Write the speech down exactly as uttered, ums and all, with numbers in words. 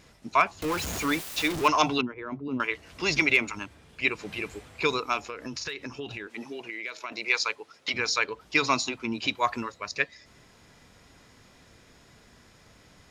Five, four, three, two, one. On balloon right here. On balloon right here. Please give me damage on him. Beautiful, beautiful. Kill the motherfucker and stay and hold here and hold here. You guys find D P S cycle. D P S cycle. Heals on Snoop and you keep walking northwest. Okay.